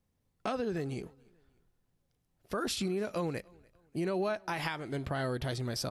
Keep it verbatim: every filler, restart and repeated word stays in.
other than you. First, you need to own it. You know what? I haven't been prioritizing myself.